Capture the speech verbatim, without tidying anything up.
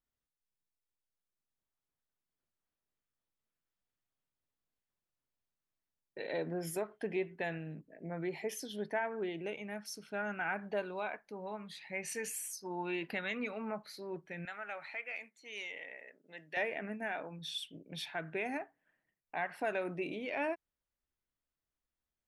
آه، بالظبط جدا. ما بيحسش بتعب ويلاقي نفسه فعلا عدى الوقت وهو مش حاسس، وكمان يقوم مبسوط. انما لو حاجة انتي آه، متضايقة منها او مش مش حباها، عارفة، لو دقيقة